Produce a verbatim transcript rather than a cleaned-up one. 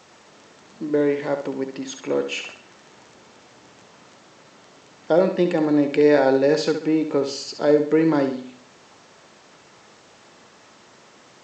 Very happy with this clutch. I don't think I'm gonna get a lesser B because I bring my